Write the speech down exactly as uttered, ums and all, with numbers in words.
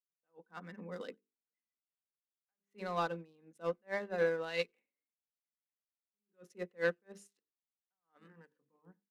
so common, and we're like I've seen a lot of memes out there that are like, you go see a therapist, um,